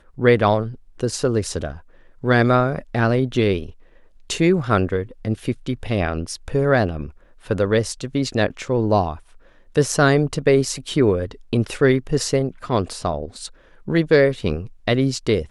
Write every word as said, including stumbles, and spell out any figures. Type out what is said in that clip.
Redon the solicitor, Ramo Ali G, two hundred fifty pounds per annum for the rest of his natural life, the same to be secured in three percent consols, reverting at his death